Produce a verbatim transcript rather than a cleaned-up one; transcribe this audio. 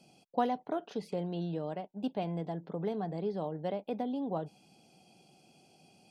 Quale approccio sia il migliore dipende dal problema da risolvere e dal linguaggio.